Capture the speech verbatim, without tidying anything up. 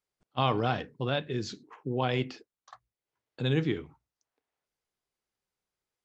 All right. Well, that is quite an interview.